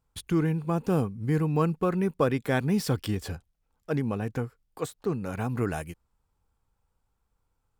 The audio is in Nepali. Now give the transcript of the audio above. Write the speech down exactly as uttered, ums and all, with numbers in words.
रेस्टुरेन्टमा त मेरो मनपर्ने परिकार नै सकिएछ अनि मलाई त कस्तो नराम्रो लाग्यो।